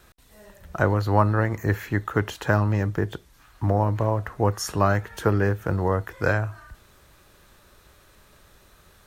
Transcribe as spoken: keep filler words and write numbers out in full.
I was wondering if you could tell me a bit more about what's like to live and work there.